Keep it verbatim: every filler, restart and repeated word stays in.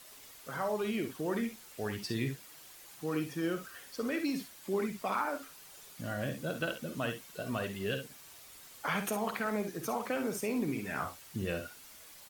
How old are you? forty? forty-two. forty-two. So maybe he's forty-five. All right, that that that might that might be it. It's all kind of it's all kind of the same to me now. Yeah.